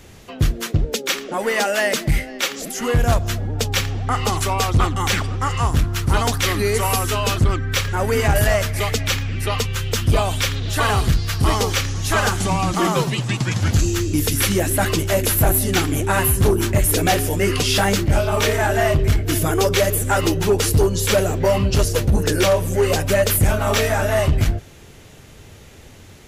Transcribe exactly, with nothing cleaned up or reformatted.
How we are like straight up. Uh-uh, uh-uh, uh-uh. I don't care. How we are like. Yo, shut up, uh, shut up, uh. If you see a sack me ecstasy on me ass, go the extra mile for make it shine. Girl, how we are like. If I no get, I go broke stone, swell a bomb just to prove the love way I get. Girl, how we are like.